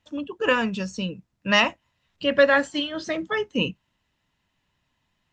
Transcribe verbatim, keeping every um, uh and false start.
muito grande, assim, né? Porque pedacinho sempre vai ter.